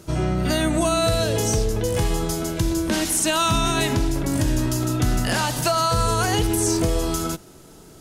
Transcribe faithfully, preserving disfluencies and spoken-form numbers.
There was a time I thought